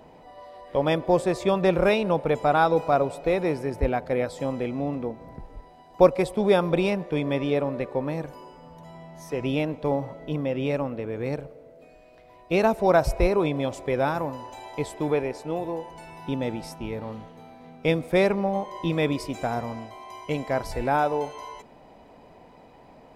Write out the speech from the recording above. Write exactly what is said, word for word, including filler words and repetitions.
Tomen posesión del reino preparado para ustedes desde la creación del mundo, porque estuve hambriento y me dieron de comer, sediento y me dieron de beber. Era forastero y me hospedaron, estuve desnudo y me vistieron, enfermo y me visitaron, encarcelado